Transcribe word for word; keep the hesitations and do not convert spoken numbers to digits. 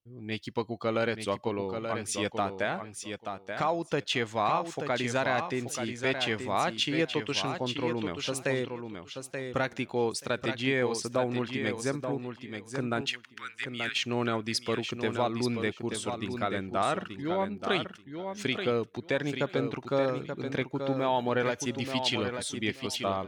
în echipă cu călărețul acolo, cu călărețul, anxietatea, acolo, anxietatea, caută ceva, caută focalizarea ceva, atenției focalizarea pe ceva ce e totuși în controlul meu. Și asta e, practic, o strategie, o să dau un ultim exemplu. Când a început pandemia și nouă ne-au dispărut câteva luni de cursuri din calendar, eu am trăit frică puternică pentru că în trecutul meu am o relație dificilă cu subiectul ăsta